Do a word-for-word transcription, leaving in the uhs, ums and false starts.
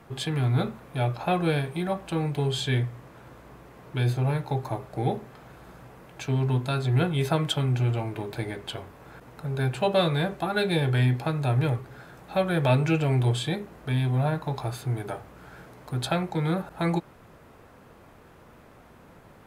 치면은 약 하루에 일억 정도씩 매수를 할 것 같고, 주로 따지면 이, 삼천 주 정도 되겠죠. 근데 초반에 빠르게 매입한다면 하루에 만 주 정도씩 매입을 할 것 같습니다. 그 창구는 한국